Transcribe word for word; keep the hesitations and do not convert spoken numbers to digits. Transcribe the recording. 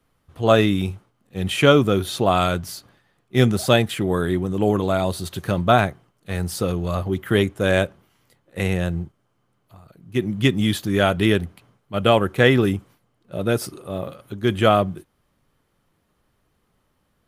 play and show those slides in the sanctuary when the Lord allows us to come back. And so uh, we create that, and uh, getting getting used to the idea. My daughter Kaylee, uh, that's uh, a good job